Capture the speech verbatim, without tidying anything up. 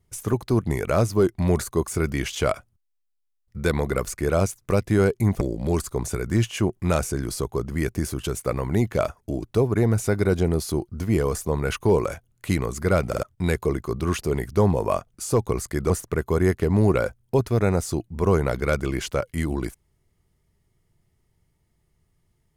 Strukturni razvoj Murskog Središća. Demografski rast pratio je info u Murskom Središću, naselju s oko dvije tisuće stanovnika. U to vrijeme sagrađene su dvije osnovne škole, kino zgrada, nekoliko društvenih domova, Sokolski dost preko rijeke Mure, otvorena su brojna gradilišta i ulice.